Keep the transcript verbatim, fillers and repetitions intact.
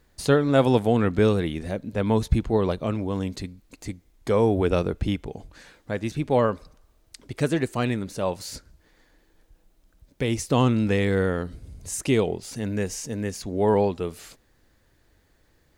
certain level of vulnerability that, that most people are like unwilling to to go with other people, right? These people are, because they're defining themselves based on their skills in this in this world of